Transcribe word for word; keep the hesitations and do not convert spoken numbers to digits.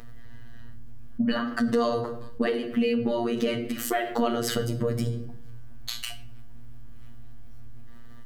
Black dog, where they play ball, we get different colors for the body.